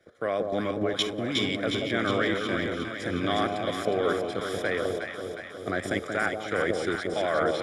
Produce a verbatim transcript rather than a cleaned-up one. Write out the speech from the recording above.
a problem of which we as a generation cannot afford to fail. And I think that choice is ours.